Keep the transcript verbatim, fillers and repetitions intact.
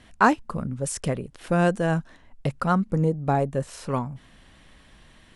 Aegon was carried further, accompanied by the throng.